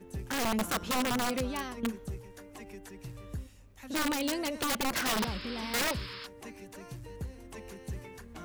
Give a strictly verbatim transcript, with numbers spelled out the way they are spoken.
อ่านสับเพลงวันนี้หรือยังรู้ไหมเรื่องนั้นกลายเป็นข่าวใหญ่ไปแล้ว